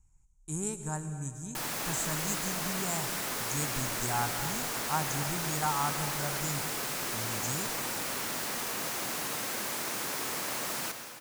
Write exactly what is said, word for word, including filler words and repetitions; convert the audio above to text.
एह् गल्ल मिगी तसल्ली दिंदी ऐ जे विद्यार्थी अजें बी मेरा आदर करदे न।